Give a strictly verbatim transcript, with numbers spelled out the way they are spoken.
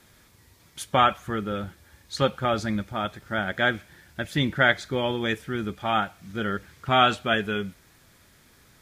spot for the slip causing the pot to crack. I've I've seen cracks go all the way through the pot that are caused by the